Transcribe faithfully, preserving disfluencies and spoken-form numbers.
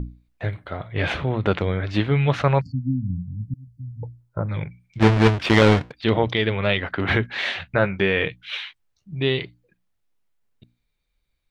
なんか、いや、そうだと思います。自分もその次に、あの、全然違う情報系でもない学部なんで、で、